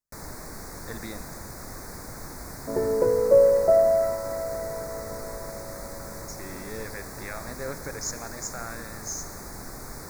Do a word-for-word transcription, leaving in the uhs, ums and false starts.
el viento. Sí, efectivamente, pero este man está es